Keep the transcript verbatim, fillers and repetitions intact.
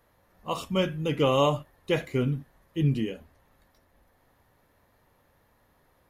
Ahmednagar, Deccan, India.